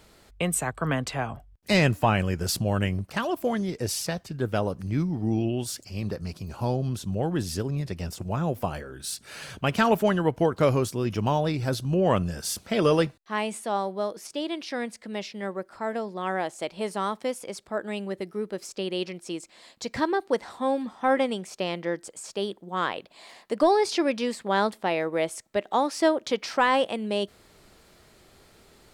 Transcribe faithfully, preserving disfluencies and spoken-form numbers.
in Sacramento. And finally this morning, California is set to develop new rules aimed at making homes more resilient against wildfires. My California Report co-host Lily Jamali has more on this. Hey, Lily. Hi, Saul. Well, State Insurance Commissioner Ricardo Lara said his office is partnering with a group of state agencies to come up with home hardening standards statewide. The goal is to reduce wildfire risk, but also to try and make